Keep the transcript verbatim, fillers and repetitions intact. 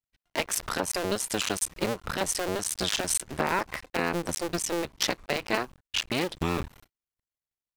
expressionistisches, impressionistisches Werk, ähm, das so ein bisschen mit Chet Baker spielt. Hm.